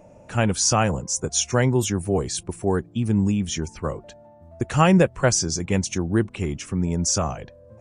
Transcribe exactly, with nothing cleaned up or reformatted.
kind of silence that strangles your voice before it even leaves your throat. The kind that presses against your ribcage from the inside.